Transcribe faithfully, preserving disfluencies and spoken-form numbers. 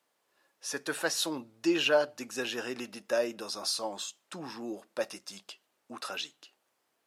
Cette façon déjà d'exagérer les détails dans un sens toujours pathétique ou tragique.